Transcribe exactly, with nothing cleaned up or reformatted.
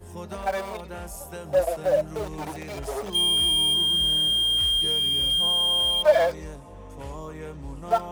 خدا دست حسین روزی رسونه گریه های پای مونا